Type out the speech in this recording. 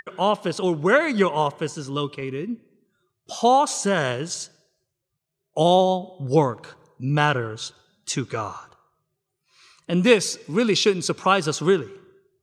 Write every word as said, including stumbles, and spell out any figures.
office or where your office is located, Paul says all work matters to God. And this really shouldn't surprise us, really.